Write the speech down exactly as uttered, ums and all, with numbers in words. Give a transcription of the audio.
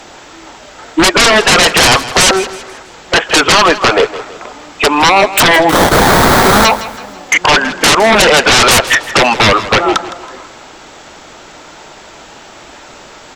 نگاه درجه اول استضافه میکنه که ما توسعه از درون عدالت دنبال کنیم.